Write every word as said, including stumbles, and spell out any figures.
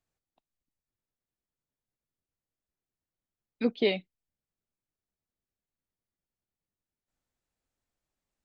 Ok.